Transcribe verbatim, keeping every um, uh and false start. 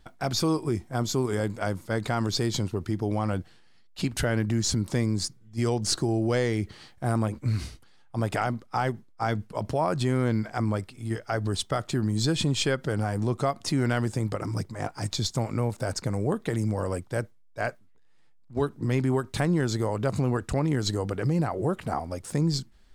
Absolutely. Absolutely. I, I've had conversations where people want to keep trying to do some things the old school way. And I'm like, mm. I'm like, I, I, I applaud you. And I'm like, you're, I respect your musicianship and I look up to you and everything. But I'm like, man, I just don't know if that's going to work anymore. Like that, that worked, maybe worked ten years ago, definitely worked twenty years ago, but it may not work now. Like things,